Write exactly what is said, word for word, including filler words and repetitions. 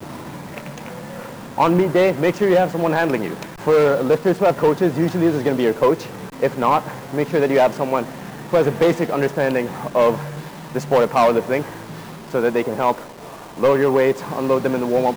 On meet day, make sure you have someone handling you. For lifters who have coaches, usually this is going to be your coach. If not, make sure that you have someone who has a basic understanding of the sport of powerlifting so that they can help load your weights, unload them in the warm-up